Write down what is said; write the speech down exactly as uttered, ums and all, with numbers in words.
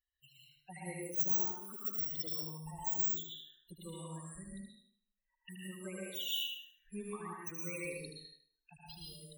I heard the sound of footsteps along the passage, the door opened, and the wretch whom I dreaded appeared.